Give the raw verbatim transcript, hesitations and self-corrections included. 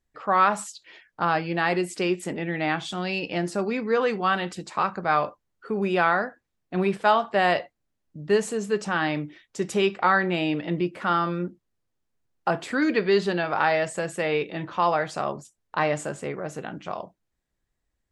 crossed uh, United States and internationally. And so we really wanted to talk about who we are. And we felt that this is the time to take our name and become a true division of I S S A and call ourselves I S S A Residential.